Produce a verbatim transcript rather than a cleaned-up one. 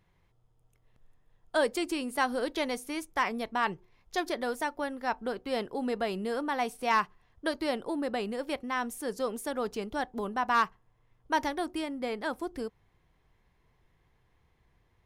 Ở chương trình giao hữu Genesis tại Nhật Bản, trong trận đấu ra quân gặp đội tuyển U mười bảy nữ Malaysia, đội tuyển U mười bảy nữ Việt Nam sử dụng sơ đồ chiến thuật bốn ba ba. Bàn thắng đầu tiên đến ở phút thứ